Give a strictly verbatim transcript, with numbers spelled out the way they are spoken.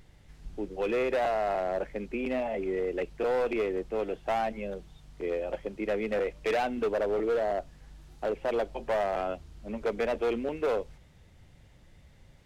futbolera argentina y de la historia y de todos los años que Argentina viene esperando para volver a alzar la copa en un campeonato del mundo,